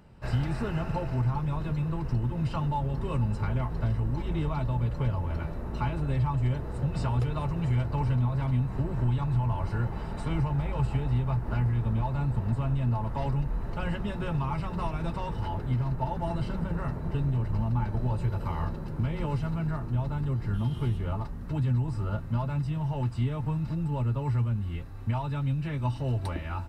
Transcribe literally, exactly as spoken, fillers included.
几次人口普查，苗家明都主动上报过各种材料，但是无一例外都被退了回来。孩子得上学，从小学到中学都是苗家明苦苦央求老师。虽说没有学籍吧，但是这个苗丹总算念到了高中。但是面对马上到来的高考，一张薄薄的身份证真就成了迈不过去的坎儿。没有身份证，苗丹就只能退学了。不仅如此，苗丹今后结婚、工作这都是问题。苗家明这个后悔啊！